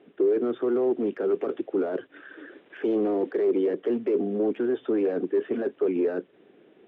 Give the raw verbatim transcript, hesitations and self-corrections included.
Entonces no solo mi caso particular, sino creería que el de muchos estudiantes en la actualidad